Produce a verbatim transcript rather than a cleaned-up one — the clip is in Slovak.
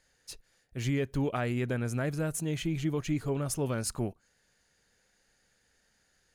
Žije tu aj jeden z najvzácnejších živočíchov na Slovensku.